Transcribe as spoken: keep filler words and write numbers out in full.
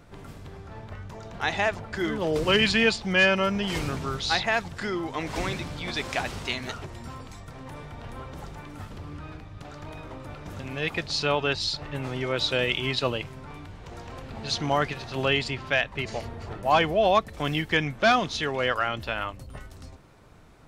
I have goo. You're the laziest man in the universe. I have goo. I'm going to use it. God damn it. And they could sell this in the U S A easily. Just market it to lazy fat people. Why walk when you can bounce your way around town?